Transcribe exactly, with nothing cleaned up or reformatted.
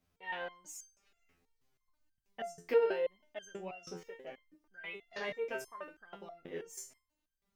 as as good as it was with Fitbit, right? And I think that's part of the problem is